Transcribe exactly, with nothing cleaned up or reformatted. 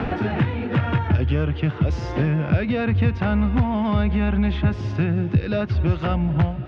اگر که خسته، اگر که تنها، اگر نشسته دلت به غم ها،